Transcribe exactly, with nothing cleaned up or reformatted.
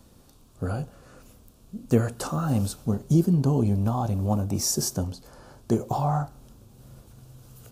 right? There are times where even though you're not in one of these systems, there are